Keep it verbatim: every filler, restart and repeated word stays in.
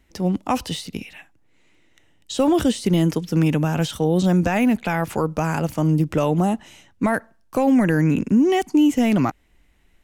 om af te studeren. Sommige studenten op de middelbare school zijn bijna klaar voor het behalen van een diploma, maar komen er niet, net niet helemaal.